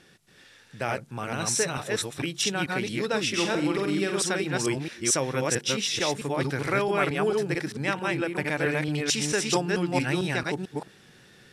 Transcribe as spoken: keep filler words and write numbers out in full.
Dar Manase a fost pricina că Iuda și locuitorii Ierusalimului s-au rătăcit și au făcut rău mai mult decât neamurile pe care le nimicise Domnul dinaintea